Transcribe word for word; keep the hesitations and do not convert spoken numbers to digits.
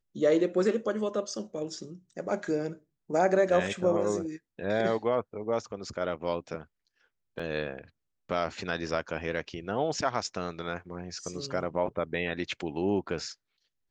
E aí depois ele pode voltar pro São Paulo, sim. É bacana. Vai agregar o É, futebol então, eu, brasileiro. é, eu gosto, eu gosto quando os caras voltam é, pra finalizar a carreira aqui. Não se arrastando, né? Mas quando os Sim. caras voltam bem ali, tipo o Lucas.